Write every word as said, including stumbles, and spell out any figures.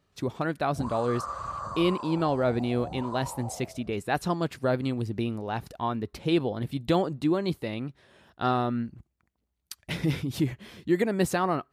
to one hundred thousand dollars in email revenue in less than sixty days. That's how much revenue was being left on the table. And if you don't do anything, um, you're going to miss out on